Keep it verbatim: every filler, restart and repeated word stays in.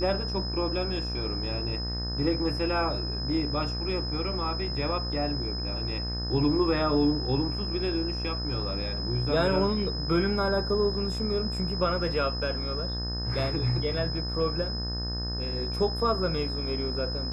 İleride çok problem yaşıyorum yani. Direkt mesela bir başvuru yapıyorum abi, cevap gelmiyor bile. Hani olumlu veya ol- olumsuz bile dönüş yapmıyorlar yani. Bu yüzden Yani biraz onun bölümle alakalı olduğunu düşünmüyorum çünkü bana da cevap vermiyorlar. Yani genel bir problem. Ee, çok fazla mezun veriyor zaten